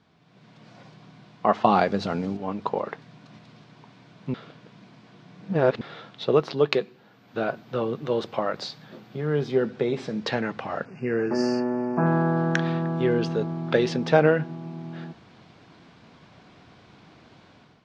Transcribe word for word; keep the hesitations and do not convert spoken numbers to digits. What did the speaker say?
R five is our new one chord. Yeah. So let's look at that those, those parts. Here is your bass and tenor part. Here is here is the bass and tenor.